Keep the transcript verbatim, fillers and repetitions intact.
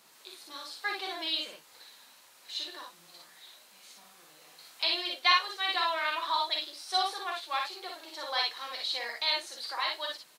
It smells freaking amazing. I should have got more. They smell really good. Anyway, that was my Dollarama haul. Thank you so, so much for watching. Don't forget to like, comment, share, and subscribe. Once